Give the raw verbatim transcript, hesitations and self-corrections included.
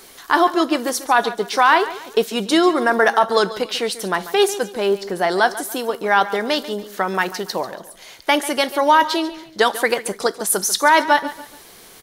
I hope you'll give this project a try. If you do, remember to upload pictures to my Facebook page because I love to see what you're out there making from my tutorials. Thanks again for watching. Don't forget to click the subscribe button.